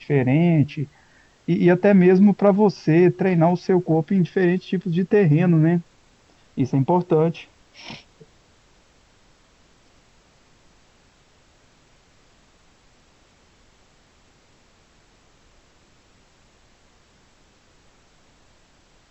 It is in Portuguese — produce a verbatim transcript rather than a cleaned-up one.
diferente, e, e até mesmo para você treinar o seu corpo em diferentes tipos de terreno, né? Isso é importante.